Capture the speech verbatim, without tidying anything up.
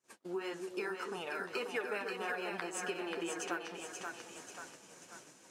with ear cleaner if your veterinarian has given you the instructions.